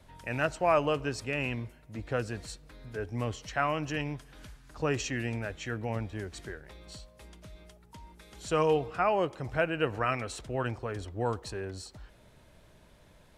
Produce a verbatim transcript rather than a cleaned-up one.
And that's why I love this game, because it's the most challenging clay shooting that you're going to experience. So how a competitive round of sporting clays works is,